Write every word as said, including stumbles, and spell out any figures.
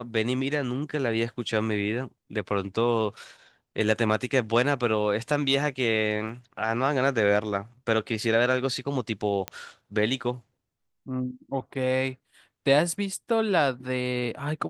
Ven y mira, nunca la había escuchado en mi vida. De pronto, eh, la temática es buena, pero es tan vieja que ah, no dan ganas de verla. Pero quisiera ver algo así como tipo bélico. Mm, ok. ¿Te has visto la de... Ay,